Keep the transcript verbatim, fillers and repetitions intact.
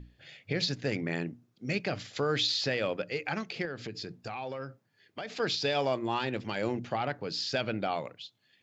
Here's the thing, man. Make a first sale. I don't care if it's a dollar. My first sale online of my own product was seven dollars.